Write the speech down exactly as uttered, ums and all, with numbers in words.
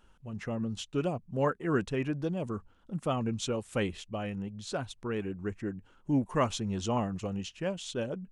Moncharmin stood up, more irritated than ever, and found himself faced by an exasperated Richard, who, crossing his arms on his chest, said,